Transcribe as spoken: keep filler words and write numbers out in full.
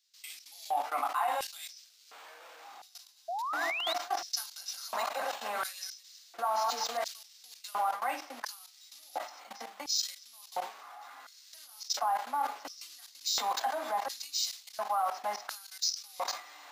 is more from Island Race. Last year's retro Formula One racing car morphed into this year's model. The last five months have seen nothing short of a revolution in the world's most glamorous sport.